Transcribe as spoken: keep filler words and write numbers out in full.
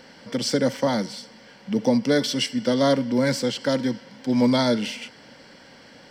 Terceira fase do Complexo Hospitalar de Doenças Cardiopulmonares